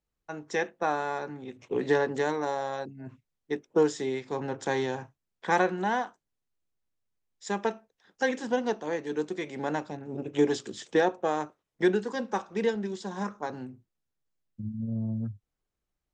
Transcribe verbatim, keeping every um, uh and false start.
chatan gitu, jalan-jalan. Itu sih kalau menurut saya. Karena siapa kan kita sebenarnya nggak tahu ya jodoh tuh kayak gimana kan, bentuk jodoh seperti apa. Jodoh tuh kan takdir yang diusahakan. Hmm.